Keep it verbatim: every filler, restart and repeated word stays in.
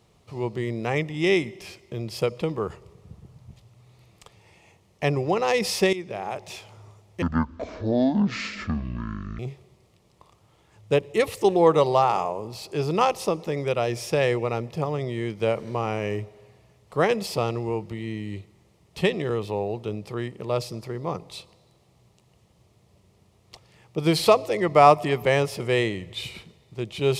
who will be ninety-eight in September. And when I say that, it occurs to me that if the Lord allows is not something that I say when I'm telling you that my grandson will be ten years old in three, less than three months. But there's something about the advance of age that just